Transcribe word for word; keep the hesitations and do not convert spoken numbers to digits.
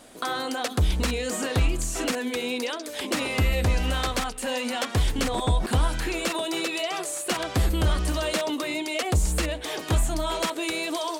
Она не злится на меня, не виноватая, но как его невеста на твоем бы месте послала бы его